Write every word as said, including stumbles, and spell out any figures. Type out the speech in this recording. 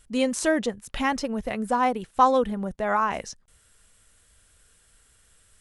The insurgents, panting with anxiety, followed him with their eyes.